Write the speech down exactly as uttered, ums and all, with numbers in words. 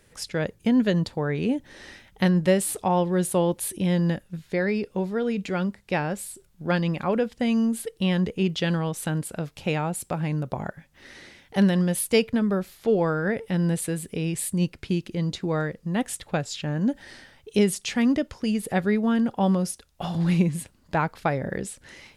extra inventory. And this all results in very overly drunk guests running out of things and a general sense of chaos behind the bar. And then mistake number four, and this is a sneak peek into our next question, is trying to please everyone almost always backfires.